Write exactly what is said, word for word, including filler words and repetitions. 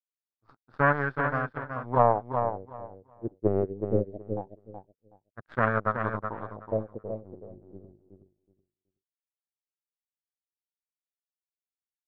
Zou je zo naar zo'n wow, wow, wow. Ik zou je dan willen komen.